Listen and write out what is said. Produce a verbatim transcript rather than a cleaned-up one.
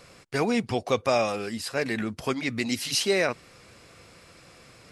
Ben oui, pourquoi pas? euh, Israël est le premier bénéficiaire